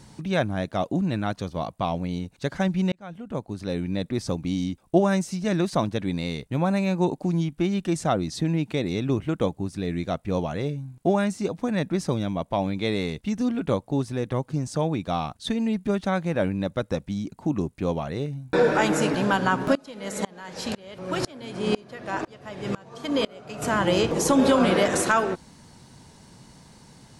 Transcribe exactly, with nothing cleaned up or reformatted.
ဒုတိယနာယကဦးနှင်နာကျော်စွာအပါအဝင်ရခိုင်ပြည်နယ်ကလွှတ်တော်ကိုယ်စားလှယ်တွေနဲ့တွေ့ဆုံပြီး အို အိုင် စီ ရဲ့လှုပ်ဆောင်ချက်တွေနဲ့မြန်မာနိုင်ငံကိုအကူအညီပေးရေးကိစ္စတွေဆွေးနွေးခဲ့တယ်လို့လွှတ်တော်ကိုယ်စားလှယ်တွေကပြောပါတယ်။ အို အိုင် စီ အဖွဲ့နဲ့တွေ့ဆုံရမှာပါဝင်ခဲ့တဲ့ပြည်သူ့လွှတ်တော်ကိုယ်စားလှယ်ဒေါ်ခင်စောဝေကဆွေးနွေးပြောကြားခဲ့တာတွေနဲ့ပတ်သက်ပြီးအခုလိုပြောပါတယ်။ အို အိုင် စီ ဒီမှာလာဖွင့်ချင်တဲ့ဆန္ဒရှိတယ်ဖွင့်ချင်တဲ့ရည်ချက်ကရခိုင်ပြည်မှာဖြစ်နေတဲ့ကိစ္စတွေဆုံးရှုံးနေတဲ့အဆောက်